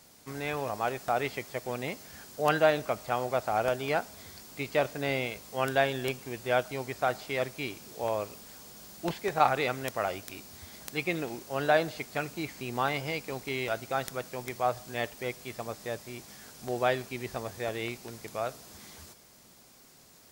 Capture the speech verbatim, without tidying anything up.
हमने और हमारे सारे शिक्षकों ने ऑनलाइन कक्षाओं का सहारा लिया। टीचर्स ने ऑनलाइन लिंक विद्यार्थियों के साथ शेयर की और उसके सहारे हमने पढ़ाई की। लेकिन ऑनलाइन शिक्षण की सीमाएं हैं, क्योंकि अधिकांश बच्चों के पास नेट पैक की समस्या थी, मोबाइल की भी समस्या रही उनके पास।